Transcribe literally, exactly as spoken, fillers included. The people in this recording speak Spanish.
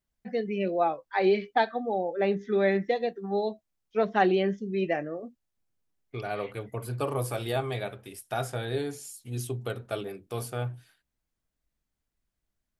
dije, wow, ahí está como la influencia que tuvo Rosalía en su vida, ¿no? Claro, que por cierto, Rosalía, mega artistaza, es y súper talentosa.